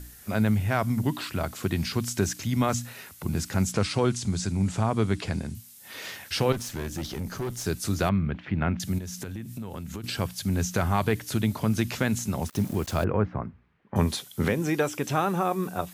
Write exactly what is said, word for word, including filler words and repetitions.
An einem herben Rückschlag für den Schutz des Klimas. Bundeskanzler Scholz müsse nun Farbe bekennen. Scholz will sich in Kürze zusammen mit Finanzminister Lindner und Wirtschaftsminister Habeck zu den Konsequenzen aus dem Urteil äußern. Und wenn sie das getan haben,